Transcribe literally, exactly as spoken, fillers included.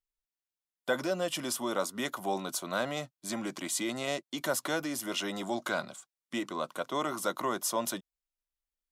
Тогда начали свой разбег волны цунами, землетрясения и каскады извержений вулканов, пепел от которых закроет солнце